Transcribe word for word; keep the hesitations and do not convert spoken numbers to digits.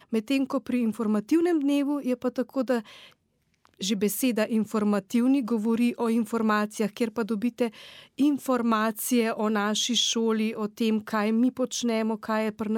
Medtem ko pri informativnem dnevu je pa tako, da že beseda informativni govori o informacijah, kjer pa dobite informacije o naši šoli, o tem, kaj mi počnemo, kaj je pri